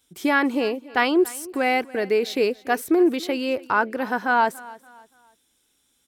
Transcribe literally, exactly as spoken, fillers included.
ध्यान्हे times Square प्रदेशे कस्मिन् विषये आग्रहः आसीत्?